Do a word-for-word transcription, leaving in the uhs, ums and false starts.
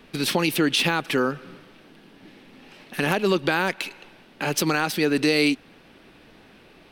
to the twenty-third chapter. And I had to look back. I had someone ask me the other day,